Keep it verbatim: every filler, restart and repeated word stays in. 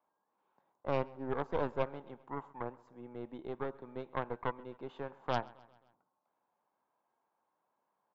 And we will also examine improvements we may be able to make on the communication front.